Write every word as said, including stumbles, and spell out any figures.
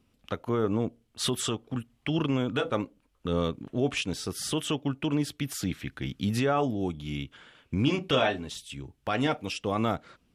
такое, ну, социокультурное, да, там, общность с социокультурной спецификой, идеологией, ментальностью. Понятно, что она